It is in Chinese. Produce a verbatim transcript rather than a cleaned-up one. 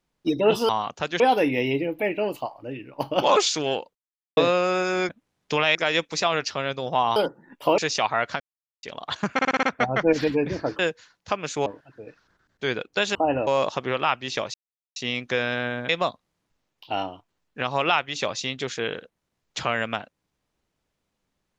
也都是啊，他就这样的原因，就是被种草的这种。我说，呃，读来感觉不像是成人动画，是是小孩看行了。啊，对对对，就很。他们说，对，对的，但是说，好比说蜡笔小新跟黑梦，啊，然后蜡笔小新就是成人漫。